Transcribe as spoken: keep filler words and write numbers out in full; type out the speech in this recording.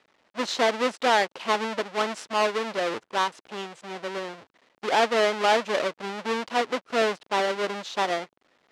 The shed was dark, having but one small window with glass panes near the loom, the other and larger opening being tightly closed by a wooden shutter.